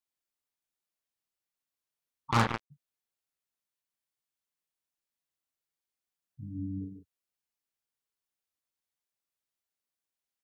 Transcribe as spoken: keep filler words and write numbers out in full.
はい。うん。